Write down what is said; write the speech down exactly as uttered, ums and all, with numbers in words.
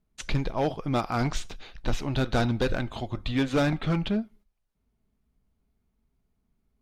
Kind auch immer Angst, dass unter deinem Bett ein Krokodil sein könnte?